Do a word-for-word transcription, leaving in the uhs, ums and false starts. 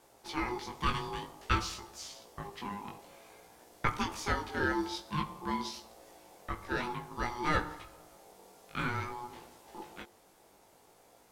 terms of getting the essence of dreaming. I think sometimes it was a kind of remote and